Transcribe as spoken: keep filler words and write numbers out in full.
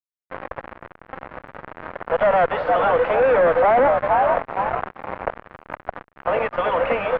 Is that a distant little kingy or a trailer? I think it's a little kingy.